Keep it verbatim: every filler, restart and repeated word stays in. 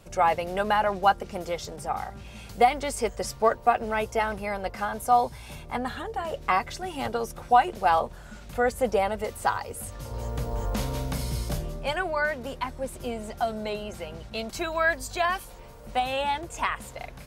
driving no matter what the conditions are. Then just hit the Sport button right down here in the console, and the Hyundai actually handles quite well for a sedan of its size. In a word, the Equus is amazing. In two words, Jeff, fantastic.